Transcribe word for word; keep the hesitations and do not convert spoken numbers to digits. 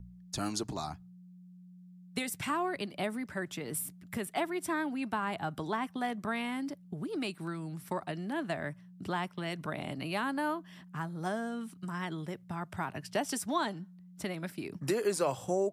Terms apply. There's power in every purchase, because every time we buy a Black-led brand, we make room for another Black-led brand. And y'all know I love my Lip Bar products. That's just one, to name a few. There is a whole